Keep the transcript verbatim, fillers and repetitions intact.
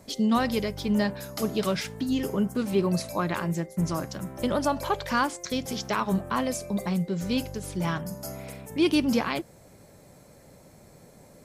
Neugier der Kinder und ihre Spiel- und Bewegungsfreude ansetzen sollte. In unserem Podcast dreht sich darum alles um ein bewegtes Lernen. Wir geben dir ein